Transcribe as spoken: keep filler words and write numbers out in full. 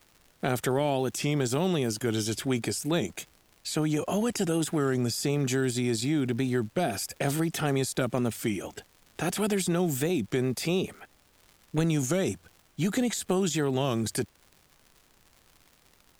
After all, a team is only as good as its weakest link, so you owe it to those wearing the same jersey as you to be your best every time you step on the field. That's why there's no vape in team. When you vape, you can expose your lungs to